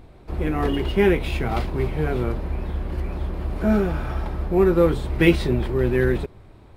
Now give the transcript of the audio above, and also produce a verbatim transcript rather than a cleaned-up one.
In our mechanics shop, we have a uh, one of those basins where there's